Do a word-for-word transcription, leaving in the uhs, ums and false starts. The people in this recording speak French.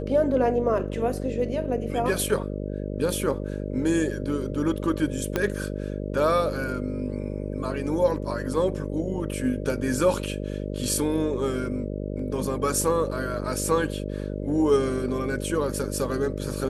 bien de l'animal. Tu vois ce que je veux dire, la Oui, bien différence? sûr, bien sûr. Mais de, de l'autre côté du spectre, t'as euh, Marine World, par exemple, où tu as des orques qui sont euh, dans un bassin à, à cinq, où euh, dans la nature, ça, ça aurait même, ça serait